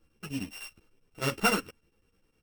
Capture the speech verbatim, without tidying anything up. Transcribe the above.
And apparently,